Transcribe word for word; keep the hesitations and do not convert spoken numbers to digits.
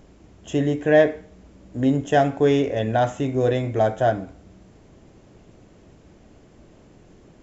Chilli Crab Min Chiang Kueh and Nasi Goreng Belacan